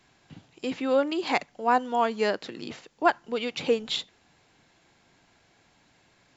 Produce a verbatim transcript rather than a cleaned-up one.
If you only had one more year to live, what would you change